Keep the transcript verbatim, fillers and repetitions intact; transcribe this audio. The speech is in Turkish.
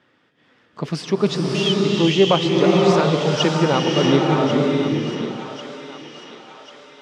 Kafası çok açılmış. Bir projeye başlayacakmış. Sen de konuşabilir ha. O da